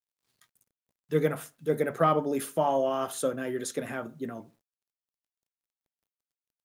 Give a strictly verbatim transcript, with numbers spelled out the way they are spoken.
they're gonna they're gonna probably fall off. So now you're just gonna have, you know,